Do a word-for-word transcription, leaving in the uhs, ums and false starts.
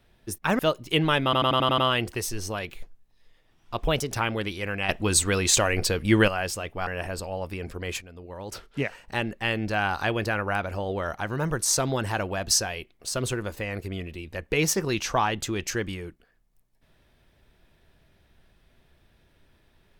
I felt in my mind, this is like a point in time where the internet was really starting to, you realize like, wow, the internet has all of the information in the world. Yeah. And, and uh, I went down a rabbit hole where I remembered someone had a website, some sort of a fan community that basically tried to attribute